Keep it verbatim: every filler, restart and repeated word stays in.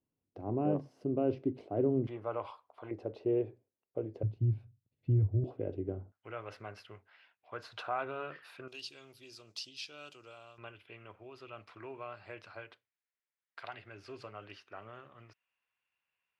Ja. Damals zum Beispiel Kleidung, die war doch qualitativ qualitativ viel hochwertiger. Oder was meinst du? Heutzutage finde ich irgendwie so 'n T-Shirt oder meinetwegen 'ne Hose oder 'n Pullover hält halt gar nicht mehr so sonderlich lange und